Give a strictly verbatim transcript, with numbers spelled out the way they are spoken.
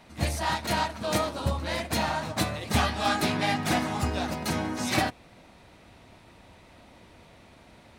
Es sacar todo mercado. Y cuando a mí me preguntan si